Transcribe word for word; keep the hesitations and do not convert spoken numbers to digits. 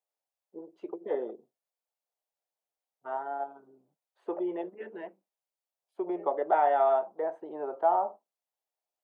Ừm, chị có thể à, Soobin em biết này. Soobin có cái bài, ờ, Dancing in the Dark.